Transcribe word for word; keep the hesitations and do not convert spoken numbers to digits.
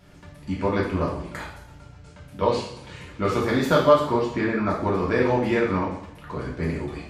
y por lectura única. dos. Los socialistas vascos tienen un acuerdo de gobierno con el P N V.